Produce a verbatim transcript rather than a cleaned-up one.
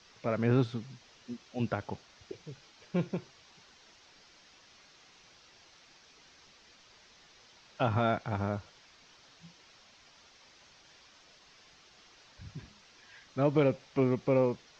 Para mí eso es un, un taco. Ajá, ajá. No, pero, pero, pero